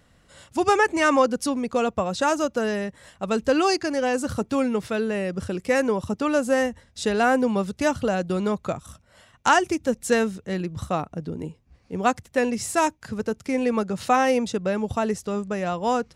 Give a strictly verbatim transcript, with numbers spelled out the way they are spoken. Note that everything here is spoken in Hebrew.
והוא באמת נהיה מאוד עצוב מכל הפרשה הזאת, אבל תלוי כנראה איזה חתול נופל בחלקנו. החתול הזה שלנו מבטיח לאדונו כך: אל תתעצב אל לבך, אדוני. אם רק תיתן לי שק ותתקין לי מגפיים שבהם אוכל להסתובב ביערות,